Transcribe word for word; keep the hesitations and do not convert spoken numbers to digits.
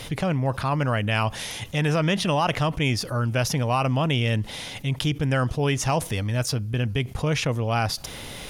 becoming more common right now. And as I mentioned, a lot of companies are investing a lot of money in, in keeping their employees healthy. I mean, that's a, been a big push over the last